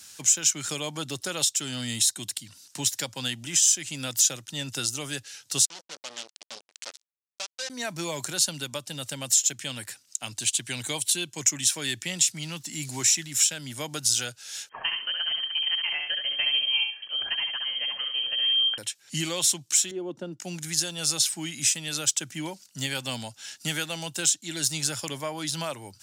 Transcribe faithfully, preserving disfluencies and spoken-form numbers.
przeszły chorobę, do teraz czują jej skutki. Pustka po najbliższych i nadszarpnięte zdrowie to smutne pamiątki. Pandemia była okresem debaty na temat szczepionek. Antyszczepionkowcy poczuli swoje pięć minut i głosili wszem i wobec, że ile osób przyjęło ten punkt widzenia za swój i się nie zaszczepiło? Nie wiadomo. Nie wiadomo też, ile z nich zachorowało i zmarło.